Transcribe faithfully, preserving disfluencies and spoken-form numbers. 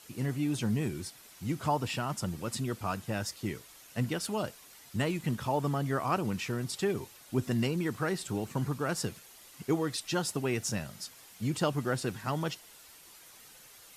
The interviews or news, you call the shots on what's in your podcast queue. And guess what? Now you can call them on your auto insurance too with the Name Your Price tool from Progressive. It works just the way it sounds. You tell Progressive how much